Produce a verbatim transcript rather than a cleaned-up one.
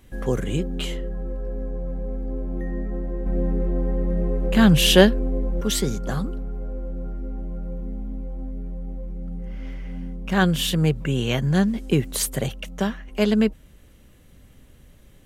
på rygg. Kanske på sidan. Kanske med benen utsträckta eller med